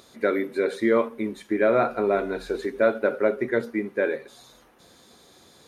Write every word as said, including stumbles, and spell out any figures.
digitalització inspirada en la necessitat de pràctiques d'interès.